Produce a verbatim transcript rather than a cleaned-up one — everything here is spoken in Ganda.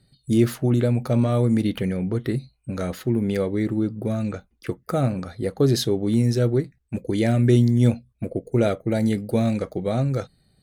yeefuulira mukama we Milton Obote ng'afulumye wabweru w'eggwanga, kyokka nga yakozesa obuyinza bwe mu kuyamba ennyo mu kukulaakulanya eggwanga kubanga